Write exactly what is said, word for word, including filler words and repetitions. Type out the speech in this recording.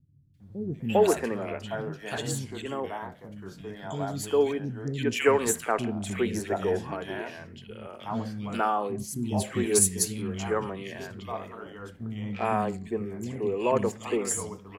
Overthinking I just, you know, so it, your journey started three years ago, Hadi, and uh, now it's been three years since you're in Germany, and uh, you've been through a lot of things.